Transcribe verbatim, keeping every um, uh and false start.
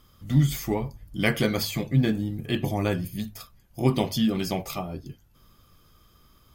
Douze fois, l'acclamation unanime ébranla les vitres, retentit dans les entrailles.